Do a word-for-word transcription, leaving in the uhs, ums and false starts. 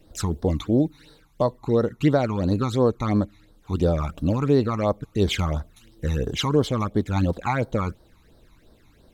szó pont hu, akkor kiválóan igazoltam, hogy a Norvég Alap és a Soros Alapítványok által